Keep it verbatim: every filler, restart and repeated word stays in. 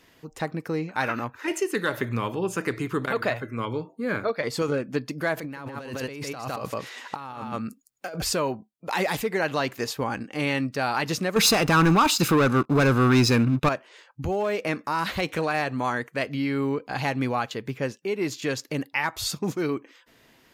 technically? I don't know. I'd say it's a graphic novel. It's like a paperback okay. graphic novel. Yeah. Okay, so the, the graphic novel, novel that it's based, based off, off of. Um, um, so I, I figured I'd like this one, and uh, I just never sat down and watched it for whatever, whatever reason. But boy, am I glad, Mark, that you had me watch it, because it is just an absolute